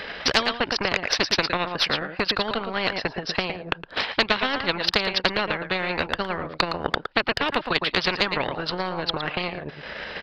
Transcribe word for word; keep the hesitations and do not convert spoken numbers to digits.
The elephant's neck sits an officer, his golden lance in his hand, and behind him stands another bearing a pillar of gold, at the top of which is an emerald as long as my hand.